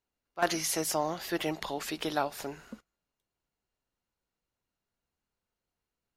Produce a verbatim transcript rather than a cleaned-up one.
war die Saison für den Profi gelaufen.